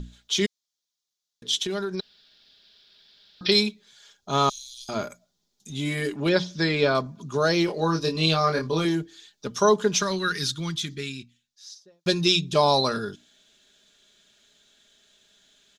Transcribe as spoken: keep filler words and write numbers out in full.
It's two hundred p. Uh, you with the uh, gray or the neon and blue. The Pro controller is going to be seventy dollars.